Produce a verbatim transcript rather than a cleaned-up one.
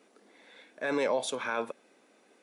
And they also have